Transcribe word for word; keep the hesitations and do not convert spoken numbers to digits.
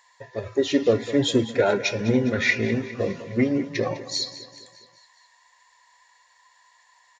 Partecipa al film sul calcio Mean Machine con Vinnie Jones.